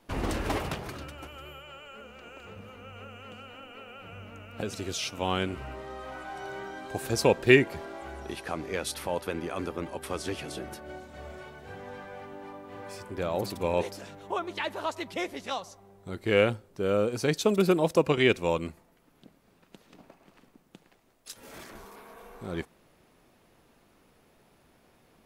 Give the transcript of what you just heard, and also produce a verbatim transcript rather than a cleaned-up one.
Hässliches Schwein. Professor Pig. Ich kann erst fort, wenn die anderen Opfer sicher sind. Wie sieht denn der aus überhaupt? Bitte, hol mich einfach aus dem Käfig raus! Okay, der ist echt schon ein bisschen oft operiert worden. Ja, die